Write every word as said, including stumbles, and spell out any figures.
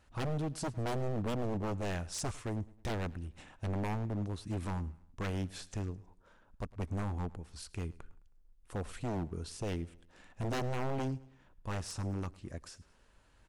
Hundreds of men and women were there, suffering terribly, and among them was Yvonne, brave still, but with no hope of escape. For few were saved, and then only by some lucky accident.